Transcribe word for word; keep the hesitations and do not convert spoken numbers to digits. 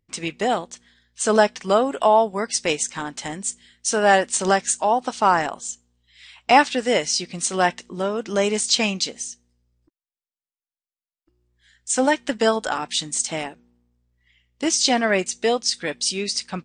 To be built, select Load All Workspace Contents so that it selects all the files. After this, you can select Load Latest Changes. Select the Build Options tab. This generates build scripts used to compile